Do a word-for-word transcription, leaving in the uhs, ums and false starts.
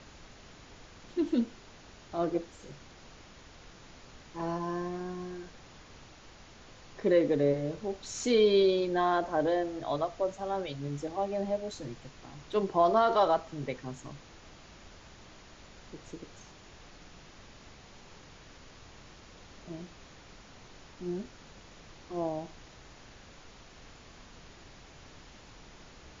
어, 그치. 아, 그래, 그래. 혹시나 다른 언어권 사람이 있는지 확인해 볼 수는 있겠다. 좀 번화가 같은 데 가서. 그치, 그치. 응, 응, 어.